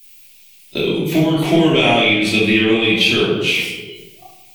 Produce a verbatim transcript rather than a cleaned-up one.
four core values of the early church.